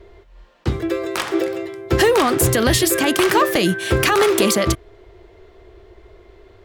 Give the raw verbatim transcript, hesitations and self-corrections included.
Who wants delicious cake and coffee? Come and get it.